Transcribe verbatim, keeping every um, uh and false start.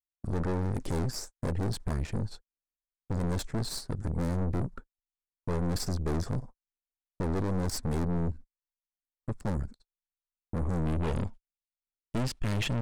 literally the case that his passions for the mistress of the Grand Duke, or Missus Basil, or little Miss Maiden, or Florence, or whom you will, these passions